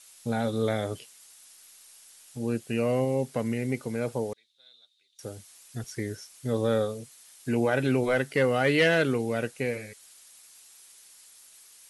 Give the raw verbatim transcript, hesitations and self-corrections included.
La la uy, pues yo, para mí, mi comida favorita es la pizza. Así es. O sea, lugar, lugar que vaya, lugar que,